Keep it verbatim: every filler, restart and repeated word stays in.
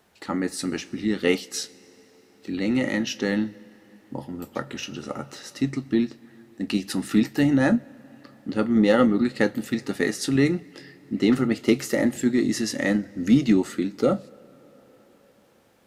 Ich kann mir jetzt zum Beispiel hier rechts die Länge einstellen. Machen wir praktisch schon das Art das Titelbild. Dann gehe ich zum Filter hinein und habe mehrere Möglichkeiten, Filter festzulegen. In dem Fall, wenn ich Texte einfüge, ist es ein Videofilter.